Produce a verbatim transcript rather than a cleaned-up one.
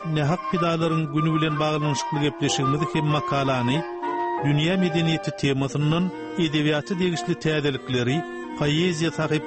ne hak pidaların günü bilen bağlanışıklı gepleşigimiz hem makalany dünya medeniyeti temasyndan edebiyatı degişli täzelikleri, poeziya